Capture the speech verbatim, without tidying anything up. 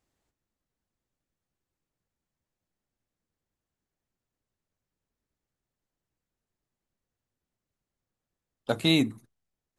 اكيد.